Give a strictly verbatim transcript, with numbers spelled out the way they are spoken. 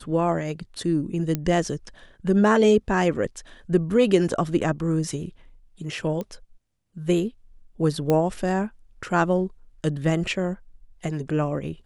Tuareg, too, in the desert, the Malay pirate, the brigand of the Abruzzi. In short, there was warfare, travel, adventure, and glory.